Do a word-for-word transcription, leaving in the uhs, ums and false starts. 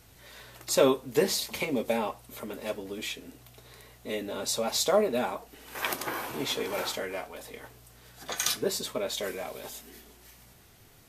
So this came about from an evolution. And uh, so I started out, let me show you what I started out with here. This is what I started out with.